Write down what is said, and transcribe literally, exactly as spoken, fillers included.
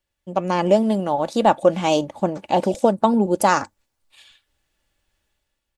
ตำนานเรื่องหนึ่งเนาะที่แบบคนไทยคนเอ่อทุกคนต้องรู้จัก